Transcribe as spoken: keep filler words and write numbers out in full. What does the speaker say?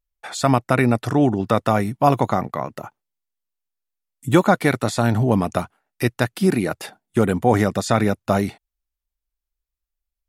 samat tarinat ruudulta tai valkokankaalta. Joka kerta sain huomata, että kirjat, joiden pohjalta sarjat tai